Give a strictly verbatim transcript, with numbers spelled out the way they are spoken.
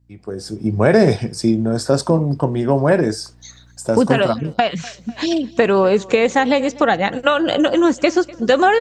y pues, y muere. Si no estás con, conmigo, mueres. Estás Uy, pero, contra mí. pero es que esas leyes por allá, no, no, no, no, es que esos,